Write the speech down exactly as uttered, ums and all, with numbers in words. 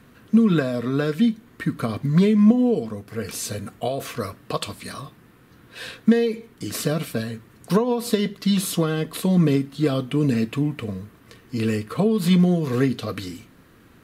Nuller levi puca mie moro presen offre patavia. Mais il servait. Gros et petits soins que son métier donnait tout le temps. Il est quasiment rétabli.